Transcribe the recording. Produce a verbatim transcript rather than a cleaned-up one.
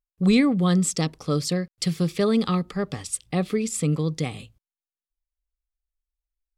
we're one step closer to fulfilling our purpose every single day.